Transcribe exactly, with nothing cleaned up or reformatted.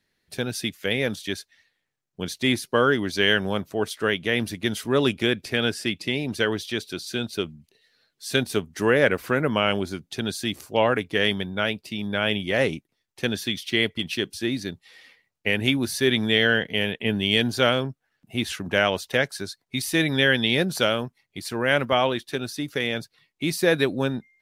Tennessee fans just when Steve Spurrier was there and won four straight games against really good Tennessee teams, there was just a sense of sense of dread. A friend of mine was at the Tennessee-Florida game in nineteen ninety-eight, Tennessee's championship season, and he was sitting there in, in the end zone. He's from Dallas, Texas. He's sitting there in the end zone. He's surrounded by all these Tennessee fans. He said that when